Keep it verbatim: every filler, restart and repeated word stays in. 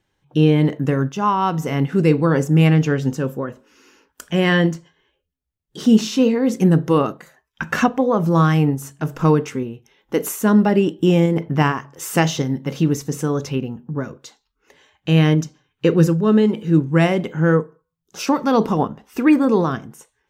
in their jobs and who they were as managers and so forth. And he shares in the book a couple of lines of poetry that somebody in that session that he was facilitating wrote. And it was a woman who read her short little poem, three little lines.